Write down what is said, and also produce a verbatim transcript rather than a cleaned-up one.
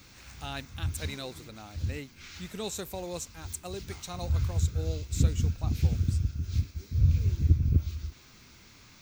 I'm at Eddie Knowles with a nine and E. You can also follow us at Olympic Channel across all social platforms.